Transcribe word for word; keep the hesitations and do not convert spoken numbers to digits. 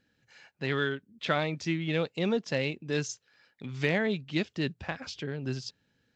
They were trying to, you know, imitate this very gifted pastor, this